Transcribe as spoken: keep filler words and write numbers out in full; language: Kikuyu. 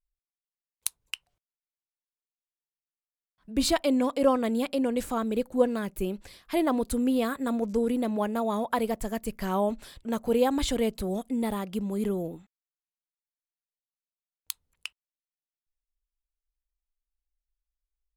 Mbica ĩno ironania ĩno nĩ family kuona atĩ harĩ na mũtumia na mũthuri na mwana wao arĩ gatagatĩ kao na kũrĩa macoretwo na rangi mũirũ.